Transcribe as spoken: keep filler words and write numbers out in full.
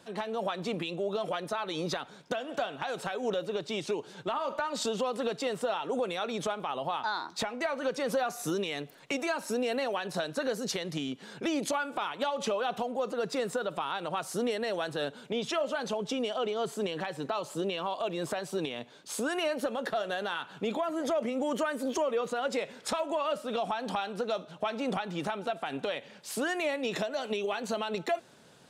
看跟环境评估跟环差的影响等等，还有财务的这个技术。然后当时说这个建设啊，如果你要立专法的话，嗯，强调这个建设要十年，一定要十年内完成，这个是前提。立专法要求要通过这个建设的法案的话，十年内完成。你就算从今年二零二四年开始到十年后二零三四年，十年怎么可能啊？你光是做评估，专是做流程，而且超过二十个环团这个环境团体他们在反对，十年你可能你完成吗？你跟